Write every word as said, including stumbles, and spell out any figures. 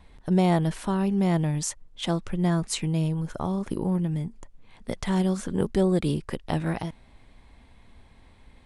A man of fine manners shall pronounce your name with all the ornament that titles of nobility could ever add.